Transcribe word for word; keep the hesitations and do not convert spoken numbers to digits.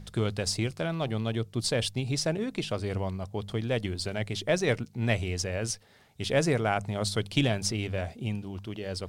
költesz hirtelen, nagyon nagyot tudsz esni, hiszen ők is azért vannak ott, hogy legyőzzenek, és ezért nehéz ez, és ezért látni azt, hogy kilenc éve indult ugye ez a